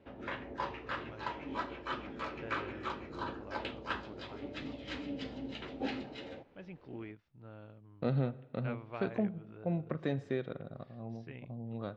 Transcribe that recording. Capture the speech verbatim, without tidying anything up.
mais incluído na, uhum, uhum. na vibe. Foi como, de... como pertencer a, a, um, a um lugar.